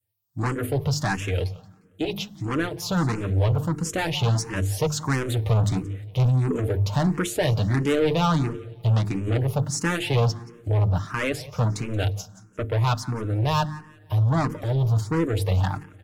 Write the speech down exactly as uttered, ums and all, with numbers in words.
Wonderful Pistachios. Each one-ounce serving of Wonderful Pistachios has six grams of protein, giving you over ten percent of your daily value and making Wonderful Pistachios one of the highest protein nuts. But perhaps more than that, I love all of the flavors they have.